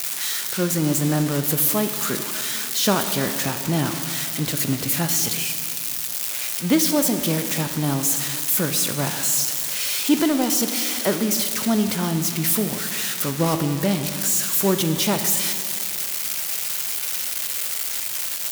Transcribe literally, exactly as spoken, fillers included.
Posing as a member of the flight crew, shot Garrett Trapnell and took him into custody. This wasn't Garrett Trapnell's first arrest. He'd been arrested at least twenty times before for robbing banks, forging checks,